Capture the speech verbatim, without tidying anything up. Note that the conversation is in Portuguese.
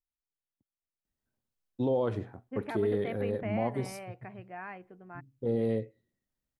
Lógica, Você ficar porque muito tempo em é, pé, móveis né? Carregar e tudo mais.